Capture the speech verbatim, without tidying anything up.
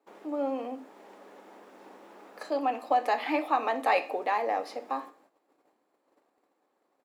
มึงคือมันควรจะให้ความมั่นใจกูได้แล้วใช่ปะ